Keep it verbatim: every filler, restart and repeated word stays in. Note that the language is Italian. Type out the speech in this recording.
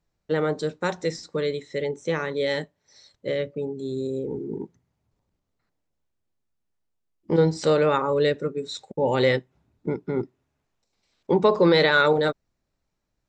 La maggior parte scuole differenziali, eh, eh, quindi mh, non solo aule, proprio scuole. Mm, mm. Un po' come era una